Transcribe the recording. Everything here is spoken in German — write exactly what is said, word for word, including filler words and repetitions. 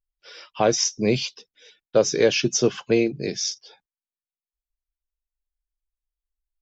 heißt nicht, dass er schizophren ist.